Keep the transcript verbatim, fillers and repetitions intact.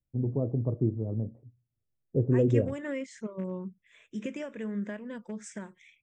uno pueda compartir realmente. Esa es la Ay, qué idea. bueno eso. Y qué te iba a preguntar una cosa.